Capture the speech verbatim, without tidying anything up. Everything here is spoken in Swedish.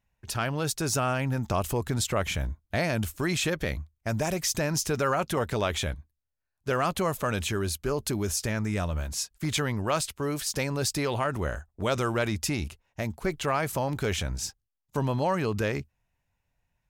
Timeless design and thoughtful construction, and free shipping, and that extends to their outdoor collection. Their outdoor furniture is built to withstand the elements, featuring rust-proof stainless steel hardware, weather-ready teak, and quick-dry foam cushions. For Memorial Day,